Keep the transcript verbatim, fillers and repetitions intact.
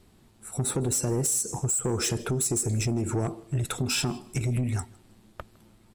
François de Sales reçoit au château ses amis genevois, les Tronchin et les Lullin.